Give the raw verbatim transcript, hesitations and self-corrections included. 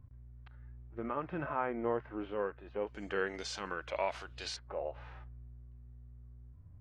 The Mountain High North Resort is open during the summer to offer disc golf.